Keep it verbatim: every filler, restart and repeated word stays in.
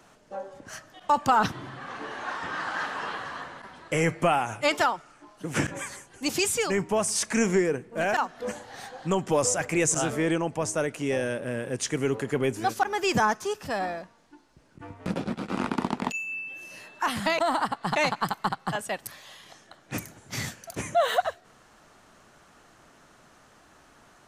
Opa! Epá! Então? Difícil? Nem posso descrever. Então? Não posso. Há crianças ah. a ver, eu não posso estar aqui a, a, a descrever o que acabei de ver. De uma forma didática. Está certo.